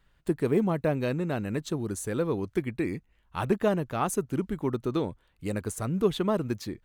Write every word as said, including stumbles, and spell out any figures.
ஒத்துக்கவே மாட்டாங்கன்னு நான் நனைச்ச ஒரு செலவ ஒத்துக்கிட்டு அதுக்கான காச திருப்பி கொடுத்ததும் எனக்கு சந்தோஷமா இருந்துச்சு.